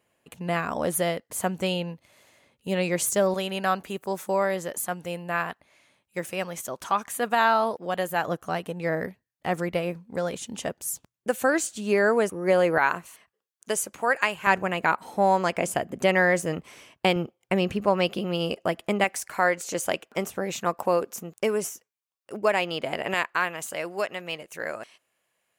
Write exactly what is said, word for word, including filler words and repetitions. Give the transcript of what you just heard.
now? Is it something, you know, you're still leaning on people for? Is it something that your family still talks about? What does that look like in your everyday relationships? The first year was really rough. The support I had when I got home, like I said, the dinners and, and I mean, people making me like index cards, just like inspirational quotes. And it was what I needed. And I, honestly, I wouldn't have made it through.